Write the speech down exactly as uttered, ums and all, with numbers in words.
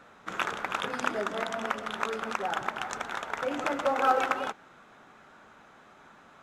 Please attend the free club. Please go out.